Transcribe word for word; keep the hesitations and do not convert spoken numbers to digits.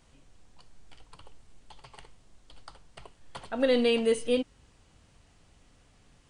I'm going to name this in